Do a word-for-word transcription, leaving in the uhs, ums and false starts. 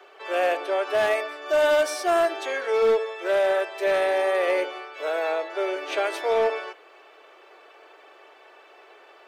Let ordain the sun to rule the day, the moon shines full